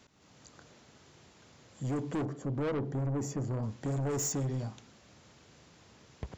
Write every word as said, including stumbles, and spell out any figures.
ютуб тюдоры первый сезон первая серия